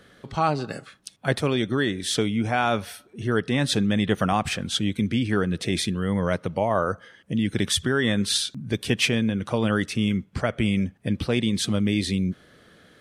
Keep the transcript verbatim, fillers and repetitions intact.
positive. I totally agree. So you have here at Danson many different options. So you can be here in the tasting room or at the bar, and you could experience the kitchen and the culinary team prepping and plating some amazing